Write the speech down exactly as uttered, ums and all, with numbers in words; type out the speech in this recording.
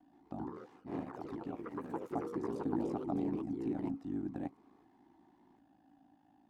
Jag tycker att faktiskt jag skulle sätta mig i en intervju direkt.